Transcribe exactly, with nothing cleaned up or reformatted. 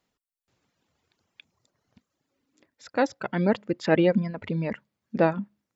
Сказка о мертвой царевне, например, да.